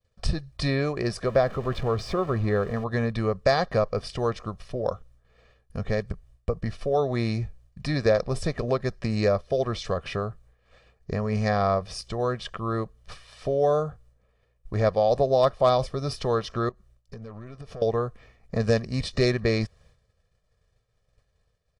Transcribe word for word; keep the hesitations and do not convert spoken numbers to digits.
to do is go back over to our server here, and we're going to do a backup of storage group four. Okay, but, but before we do that, let's take a look at the uh, folder structure. And we have storage group four. We have all the log files for the storage group in the root of the folder, and then each database